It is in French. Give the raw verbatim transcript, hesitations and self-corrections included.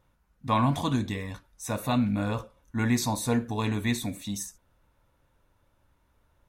Dans l'entre-deux-guerres, sa femme meurt, le laissant seul pour élever son fils.